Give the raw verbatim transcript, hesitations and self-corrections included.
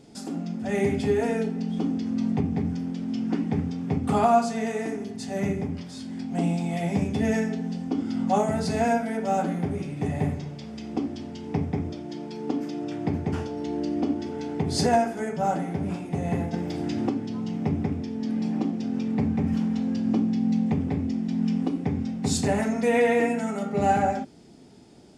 Ages, 'cause it takes me ages, or is everybody reading? Is everybody reading? Standing on a black